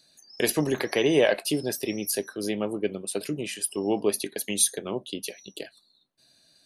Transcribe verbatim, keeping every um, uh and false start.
Республика Корея активно стремится к взаимовыгодному сотрудничеству в области космической науки и техники.